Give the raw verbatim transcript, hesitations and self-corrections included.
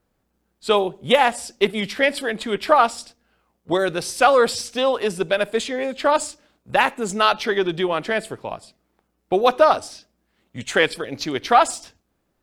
So yes, if you transfer into a trust where the seller still is the beneficiary of the trust, that does not trigger the due on transfer clause. But what does? You transfer into a trust,